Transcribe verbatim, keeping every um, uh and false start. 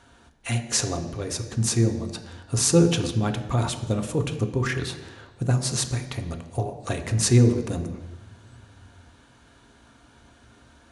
Excellent place of concealment, as searchers might have passed within a foot of the bushes without suspecting that aught lay concealed within them.